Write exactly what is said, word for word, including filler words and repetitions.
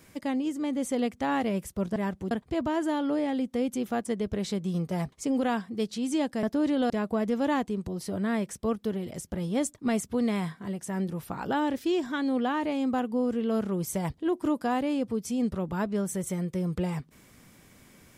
mecanisme de selectare a exportării ar putea pe baza loialității față de președinte. Singura decizie a creatorilor de a cu adevărat impulsiona exporturile spre est, mai spune Alexandru Fala, ar fi anularea embargourilor ruse, lucru care e puțin probabil să se întâmple.